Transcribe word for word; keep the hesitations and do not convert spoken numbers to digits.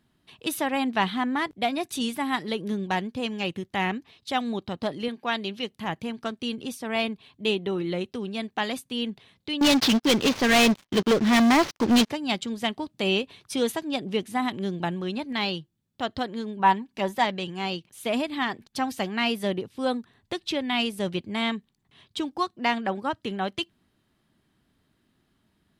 Israel và Hamas đã nhất trí gia hạn lệnh ngừng bắn thêm ngày thứ tám trong một thỏa thuận liên quan đến việc thả thêm con tin Israel để đổi lấy tù nhân Palestine. Tuy nhiên, chính quyền Israel, lực lượng Hamas cũng như các nhà trung gian quốc tế chưa xác nhận việc gia hạn ngừng bắn mới nhất này. Thỏa thuận ngừng bắn kéo dài bảy ngày sẽ hết hạn trong sáng nay giờ địa phương, tức trưa nay giờ Việt Nam. Trung Quốc đang đóng góp tiếng nói tích